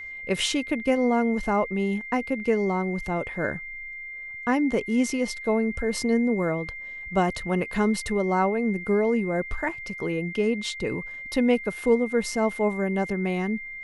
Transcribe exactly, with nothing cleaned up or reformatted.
If she could get along without me, I could get along without her. I'm the easiest going person in the world, but when it comes to allowing the girl you are practically engaged to to make a fool of herself over another man,